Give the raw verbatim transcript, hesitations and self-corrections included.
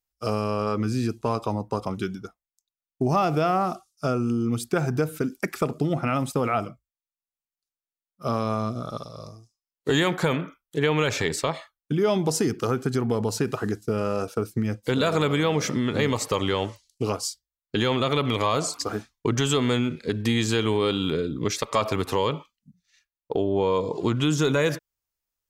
مزيج الطاقة مع الطاقة المتجددة، وهذا المستهدف الأكثر طموحا على مستوى العالم. آه اليوم كم؟ اليوم لا شيء صح؟ اليوم بسيطة، هذه تجربة بسيطة حقت ثلاثمية. الأغلب اليوم مش من أي مصدر اليوم؟ الغاز. اليوم الأغلب من الغاز. صحيح. وجزء من الديزل والمشتقات البترول، وجزء لا يذكر